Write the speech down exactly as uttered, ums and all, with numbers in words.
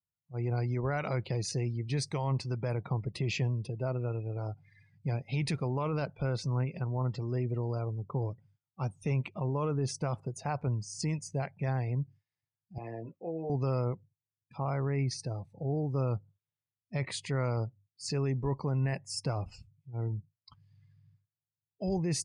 Or, you know, you were at O K C, you've just gone to the better competition, to da-da-da-da-da. You know, he took a lot of that personally and wanted to leave it all out on the court. I think a lot of this stuff that's happened since that game and all the Kyrie stuff, all the extra silly Brooklyn Nets stuff, you know, all this